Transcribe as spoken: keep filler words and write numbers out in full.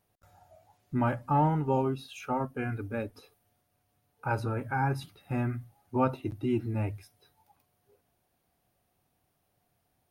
My own voice sharpened a bit as I asked him what he did next.